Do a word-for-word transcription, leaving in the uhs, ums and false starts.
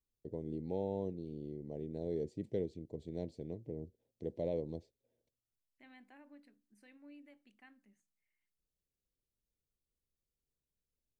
con limón y marinado y así, pero sin cocinarse, ¿no? Pero preparado más. Se me antoja mucho. Soy muy de picantes.